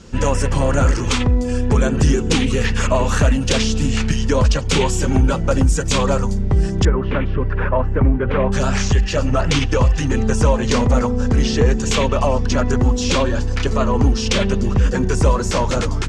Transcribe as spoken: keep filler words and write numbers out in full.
داز پاره رو بلندی بوی آخرین گشتی بیدار کرد تو آسمون اولین ستاره رو که روشن شد آسمون لاغر یکم معنی داد این انتظار یاور رو ریشه اعتصاب آب کرده بود شاید که فراموش کرده بود انتظار ساغر رو